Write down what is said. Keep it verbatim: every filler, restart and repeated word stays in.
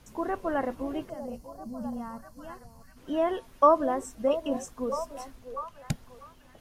Discurre por la república de Buriatia y el óblast de Irkutsk.